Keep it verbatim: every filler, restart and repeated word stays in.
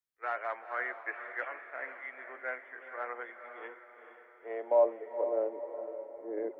رقم‌های بسیار سنگینی رو در کشورهای دیگه اعمال میکنن.